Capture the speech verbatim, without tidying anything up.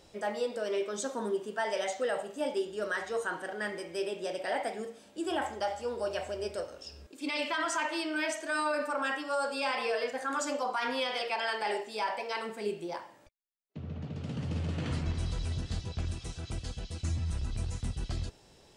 Ayuntamiento en el Consejo Municipal de la Escuela Oficial de Idiomas Johan Fernández de Heredia de Calatayud y de la Fundación Goya Fuendetodos. Y finalizamos aquí nuestro informativo diario. Les dejamos en compañía del Canal Andalucía. Tengan un feliz día.